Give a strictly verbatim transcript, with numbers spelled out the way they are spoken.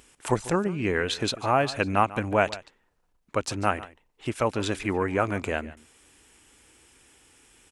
For thirty years his eyes had not been wet, but tonight he felt as if he were young again.